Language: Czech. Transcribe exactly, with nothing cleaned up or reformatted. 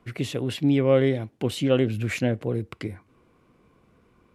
Vždycky se usmívali a posílali vzdušné polibky.